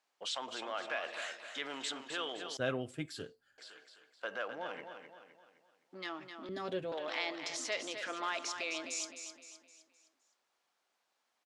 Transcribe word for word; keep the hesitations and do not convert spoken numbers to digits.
or something like that. Give him some pills. That'll fix it. But that won't. No, not at all. And certainly from my experience,